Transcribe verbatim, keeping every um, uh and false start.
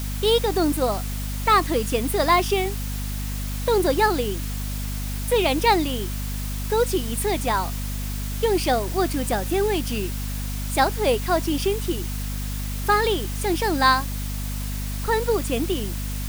第一个动作，大腿前侧拉伸。动作要领：自然站立，勾起一侧脚，用手握住脚尖位置，小腿靠近身体，发力向上拉，髋部前顶，